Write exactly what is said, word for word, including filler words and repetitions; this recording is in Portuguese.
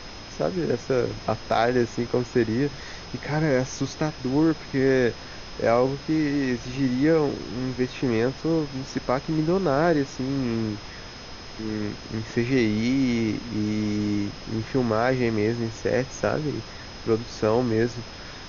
sabe, essa batalha, assim, como seria. E, cara, é assustador, porque é algo que exigiria um investimento, se pá, que milionário, assim, em, em, em C G I e em filmagem mesmo, em set, sabe? Produção mesmo.